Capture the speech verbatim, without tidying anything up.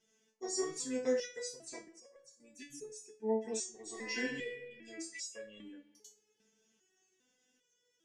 Позвольте мне также коснуться образовательной деятельности по вопросам разоружения и миросохранения.